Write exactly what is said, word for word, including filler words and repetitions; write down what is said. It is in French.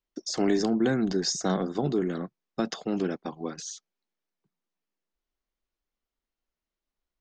sont les emblèmes de saint Vendelin, patron de la paroisse.